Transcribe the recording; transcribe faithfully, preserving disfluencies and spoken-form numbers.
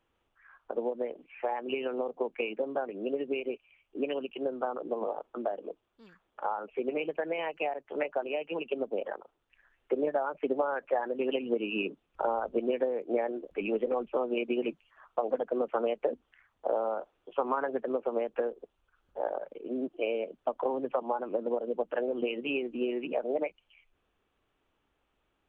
അതുപോലെ ഫാമിലിയിലുള്ളവർക്കൊക്കെ ഇതെന്താണ് ഇങ്ങനൊരു പേര് ഇങ്ങനെ വിളിക്കുന്ന എന്താണ് എന്നുള്ളത് ഉണ്ടായിരുന്നു. ആ സിനിമയിൽ തന്നെ ആ ക്യാരക്ടറിനെ കളിയാക്കി വിളിക്കുന്ന പേരാണ്. പിന്നീട് ആ സിനിമ ചാനലുകളിൽ വരികയും പിന്നീട് ഞാൻ യുവജനോത്സവ വേദികളിൽ പങ്കെടുക്കുന്ന സമയത്ത് സമ്മാനം കിട്ടുന്ന സമയത്ത് പക്രുവിന് സമ്മാനം എന്ന് പറഞ്ഞ് പത്രങ്ങളിൽ എഴുതി എഴുതി എഴുതി അങ്ങനെ